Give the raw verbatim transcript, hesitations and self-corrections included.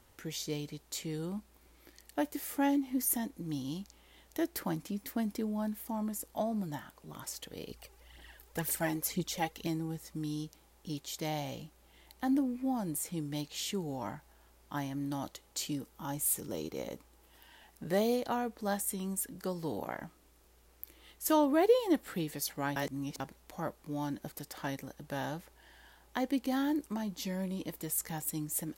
appreciated too, like the friend who sent me the twenty twenty-one Farmer's Almanac last week, the friends who check in with me each day, and the ones who make sure I am not too isolated. They are blessings galore. So already in a previous writing, part one of the title above, I began my journey of discussing some